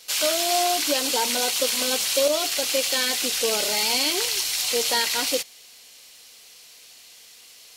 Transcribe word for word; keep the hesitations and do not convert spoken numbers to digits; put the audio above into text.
tuh biar nggak meletup-meletup ketika digoreng. Kita kasih